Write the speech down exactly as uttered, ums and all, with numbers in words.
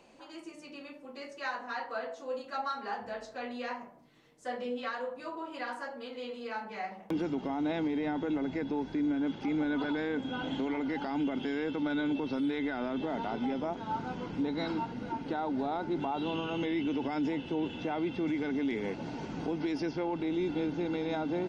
ने CCTV footage के आधार पर चोरी का मामला दर्ज कर लिया है। संदेही आरोपियों को हिरासत में ले लिया गया है। उनसे दुकान है मेरे यहाँ पे, लड़के दो तीन महीने तीन महीने पहले दो लड़के काम करते थे, तो मैंने उनको संदेह के आधार पर हटा दिया था। लेकिन क्या हुआ कि बाद में उन्होंने मेरी दुकान से एक चाबी चोरी करके ले गए। उस बेसिस पे वो डेली मेरे से मेरे यहाँ से